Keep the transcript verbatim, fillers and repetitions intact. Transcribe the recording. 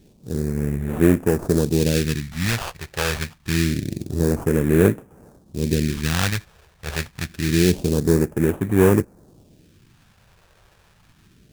é, vem com a senadora Álvaro Dias, proposta de relacionamento modernizado. A gente procurou o senador no começo do ano